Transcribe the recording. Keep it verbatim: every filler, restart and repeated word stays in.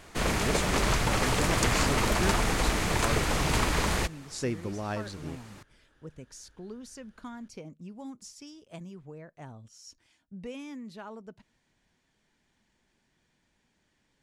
Save the lives of the with exclusive content you won't see anywhere else. Binge all of the